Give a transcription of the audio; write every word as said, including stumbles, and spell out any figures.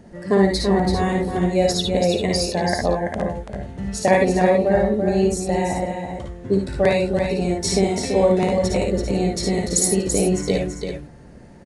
come into my mind from yesterday and start over. Starting over means that we pray with the intent or meditate with the intent to see things different.